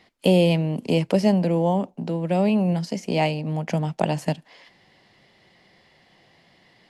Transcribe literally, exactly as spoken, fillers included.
Em, y después en Drubo- Dubrovnik no sé si hay mucho más para hacer.